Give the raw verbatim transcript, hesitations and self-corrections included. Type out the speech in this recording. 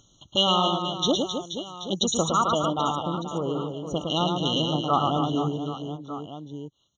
And just, it just so happened that thankfully, Saint Angie, my girl Angie,